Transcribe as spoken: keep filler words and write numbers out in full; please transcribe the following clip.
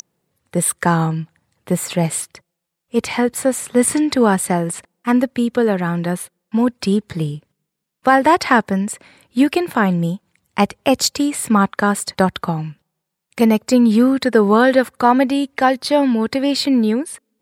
This calm, this rest, it helps us listen to ourselves and the people around us more deeply. While that happens, you can find me at h t smartcast dot com, connecting you to the world of comedy, culture, motivation news